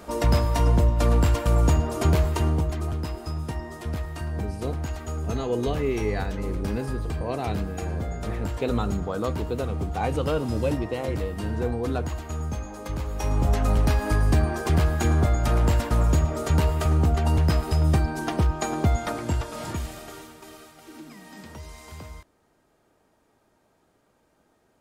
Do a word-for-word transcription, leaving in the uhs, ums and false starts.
بالضبط. أنا والله يعني بمناسبة الحوار عن إن إحنا بنتكلم عن الموبايلات وكده، أنا كنت عايز أغيّر الموبايل بتاعي، لإن أنا زي ما باقول لك